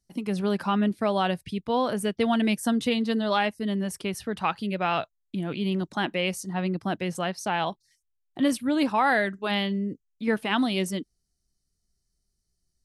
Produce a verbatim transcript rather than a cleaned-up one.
I think is really common for a lot of people is that they want to make some change in their life. And in this case, we're talking about, you know, eating a plant-based and having a plant-based lifestyle. And it's really hard when your family isn't